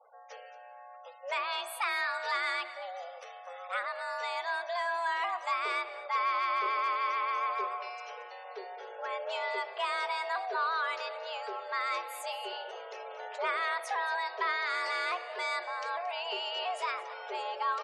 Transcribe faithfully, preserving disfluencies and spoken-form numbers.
It may sound like me, but I'm a little bluer than that. When you look out in the morning, you might see clouds rolling by like memories, and a big old